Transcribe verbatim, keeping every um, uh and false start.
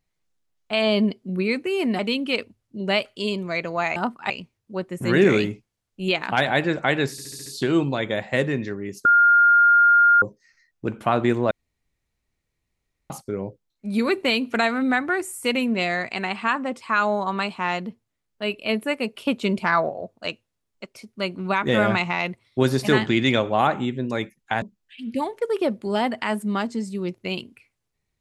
And weirdly, and I didn't get let in right away I, with this injury. Really? Yeah. I, I just I just assume like a head injury would probably be like hospital. You would think, but I remember sitting there and I had the towel on my head. Like it's like a kitchen towel, like t- like wrapped yeah. around my head. Was it still I, bleeding a lot? Even like at I don't feel like it bled as much as you would think.